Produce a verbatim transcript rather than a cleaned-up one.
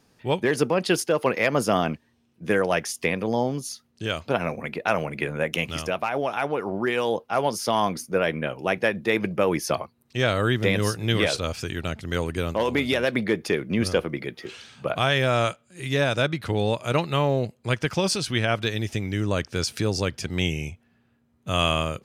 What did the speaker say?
Well, there's a bunch of stuff on Amazon. They're like standalones. Yeah. But I don't want to get I don't want to get into that ganky no. stuff. I want I want real I want songs that I know, like that David Bowie song. Yeah, or even Dance, newer, newer yeah. stuff that you're not going to be able to get on. Oh, be, yeah, that'd be good too. New yeah. stuff would be good too. But I, uh, yeah, that'd be cool. I don't know. Like the closest we have to anything new like this feels like to me, uh,